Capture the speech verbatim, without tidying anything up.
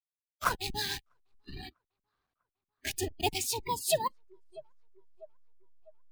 これは口に入れた瞬間シュワッ